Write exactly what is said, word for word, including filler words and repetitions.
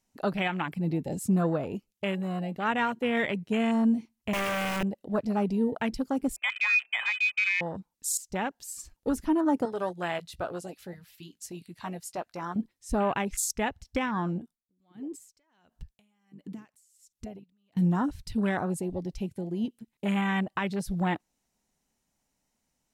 okay, I'm not going to do this. No way. And then I got out there again. And what did I do? I took like a steps. It was kind of like a little ledge, but it was like for your feet. So you could kind of step down. So I stepped down one step and that steadied me enough to where I was able to take the leap. And I just went